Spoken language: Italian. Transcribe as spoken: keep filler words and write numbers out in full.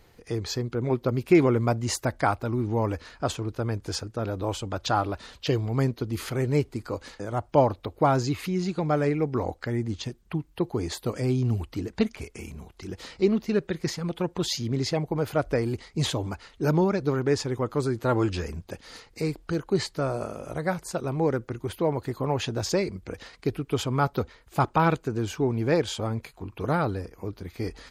è sempre molto amichevole ma distaccata, lui vuole assolutamente saltare addosso, baciarla, c'è un momento di frenetico rapporto quasi fisico, ma lei lo blocca, gli dice tutto questo è inutile. Perché è inutile? È inutile perché siamo troppo simili, siamo come fratelli, insomma l'amore dovrebbe essere qualcosa di travolgente, e per questa ragazza l'amore per quest'uomo che conosce da sempre, che tutto sommato fa parte del suo universo anche culturale oltre che